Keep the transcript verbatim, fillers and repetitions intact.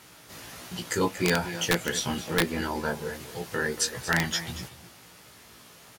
The Copiah-Jefferson Regional Library operates a branch in